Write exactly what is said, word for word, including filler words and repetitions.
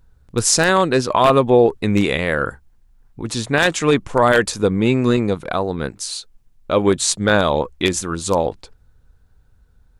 The sound is audible in the air, which is naturally prior to the mingling of elements, of which smell is the result.